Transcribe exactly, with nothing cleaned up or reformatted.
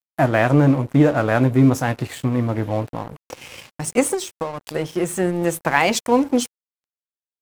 erlernen und wieder erlernen, wie wir es eigentlich schon immer gewohnt waren. Was ist denn sportlich? Sind es drei Stunden